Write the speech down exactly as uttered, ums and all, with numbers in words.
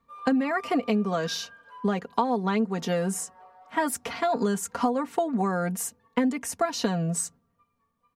American English, like all languages, has countless colorful words and expressions.